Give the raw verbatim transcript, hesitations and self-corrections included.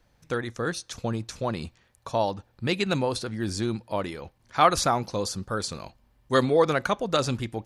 thirty-first, twenty twenty, called Making the Most of Your Zoom Audio, How to Sound Close and Personal, where more than a couple dozen people